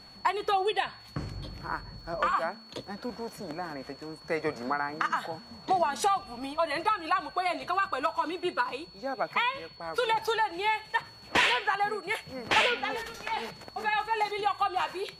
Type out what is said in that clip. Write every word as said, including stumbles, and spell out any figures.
ẹni tó wí dà. ọ̀gá ẹni tó dúró tì í láàrin tẹjọ dì mara yín kọ́. mo wà ṣọ́ọ̀bù mi ọ̀dẹ̀ ń dá mi láàmú pé ẹnìkan wà pẹ̀lú ọkọ mi bí báyìí. ìyá àbàkẹ́ ẹ parọ́. túlẹ̀ túlẹ̀ ni ẹ dalẹ́rù dalẹ́rù ni ẹ dalẹ́rù dalẹ́rù ni ẹ o fẹ́ o fẹ́ lé mi lé ọkọ mi àbí.